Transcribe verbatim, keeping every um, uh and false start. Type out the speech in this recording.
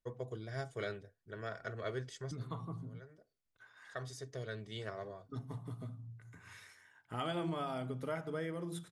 اوروبا كلها في هولندا، انما انا ما قابلتش مثلا في هولندا خمسة ستة هولنديين على بعض. عامل لما كنت رايح دبي برضه،